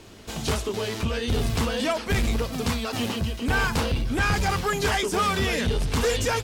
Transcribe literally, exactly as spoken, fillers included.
Just the way players play. Yo, Biggie. Up to me, I give you, give you nah, now I gotta bring the Ace Hood in. D J